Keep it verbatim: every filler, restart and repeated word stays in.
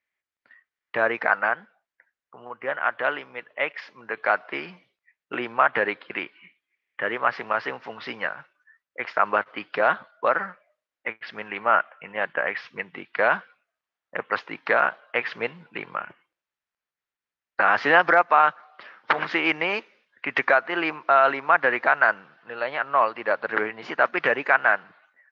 dari kanan, kemudian ada limit X mendekati lima dari kiri, dari masing-masing fungsinya. X tambah tiga per X min lima. Ini ada X min tiga, eh, plus tiga, X min lima. Nah, hasilnya berapa? Fungsi ini didekati lima dari kanan. Nilainya nol, tidak terdefinisi, tapi dari kanan.